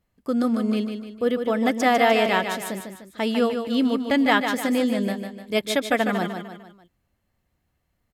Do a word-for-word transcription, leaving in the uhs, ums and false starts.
ക്കുന്നു മുന്നിൽ ഒരു പൊണ്ണച്ചാരായ രാക്ഷസൻ. അയ്യോ, ഈ മുട്ടൻ രാക്ഷസനിൽ നിന്ന് രക്ഷപ്പെടണമെന്ന്